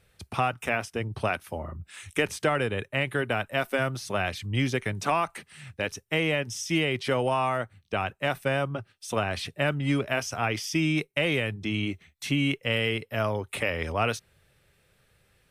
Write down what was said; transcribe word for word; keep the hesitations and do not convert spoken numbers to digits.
podcasting platform. Get started at anchor.fm slash music and talk. That's A-N-C-H-O-R dot F-M slash M-U-S-I-C-A-N-D-T-A-L-K. A lot of